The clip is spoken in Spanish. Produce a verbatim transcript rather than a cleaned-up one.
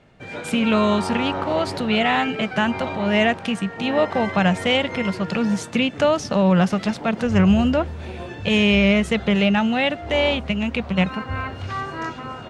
Si los ricos tuvieran eh, tanto poder adquisitivo como para hacer que los otros distritos o las otras partes del mundo eh, se peleen a muerte y tengan que pelear por...